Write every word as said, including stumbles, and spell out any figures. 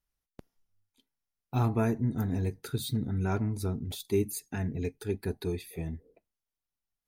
Arbeiten an elektrischen Anlagen sollten stets ein Elektriker durchführen.